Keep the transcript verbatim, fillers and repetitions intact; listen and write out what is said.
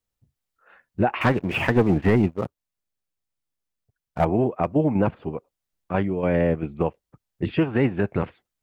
لا، حاجه مش حاجه من زايد بقى. ابوه ابوهم نفسه بقى. ايوه بالظبط، الشيخ زايد ذات نفسه.